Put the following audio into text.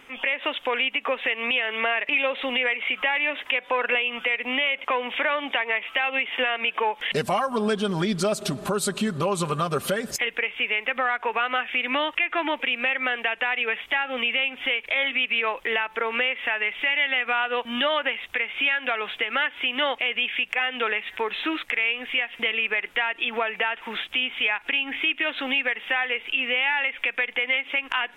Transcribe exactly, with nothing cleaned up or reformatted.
presos políticos en Myanmar y los universitarios que por la internet confrontan a Estado Islámico. If our religion leads us to persecute those of another faith, el presidente Barack Obama afirmó que como primer mandatario estadounidense, él vivió la promesa de ser elevado, no despreciando a los demás, sino edificándoles por sus creencias de libertad, igualdad, justicia, principios universales, ideales que pertenecen a